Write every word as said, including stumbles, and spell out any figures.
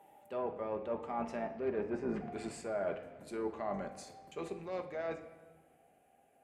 Dope, bro. Dope content. Look at this. This is this is sad. Zero comments. Show some love, guys.